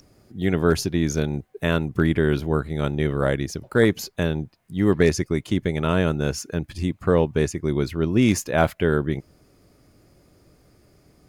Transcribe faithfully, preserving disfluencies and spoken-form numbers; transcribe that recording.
universities and, and breeders working on new varieties of grapes. And you were basically keeping an eye on this, and Petite Pearl basically was released after being